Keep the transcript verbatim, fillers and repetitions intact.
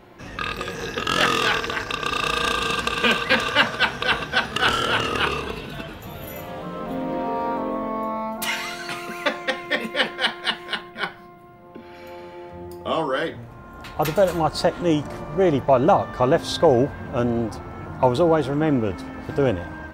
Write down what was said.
All right. I developed my technique really by luck. I left school and I was always remembered for doing it.